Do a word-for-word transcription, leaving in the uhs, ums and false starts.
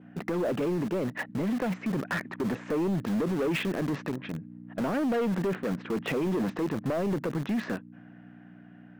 Go again and again, never did I see them act with the same deliberation and distinction, and I made the difference to a change in the state of mind of the producer.